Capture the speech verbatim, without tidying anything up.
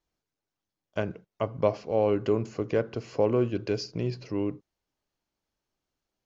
And above all, don't forget to follow your destiny through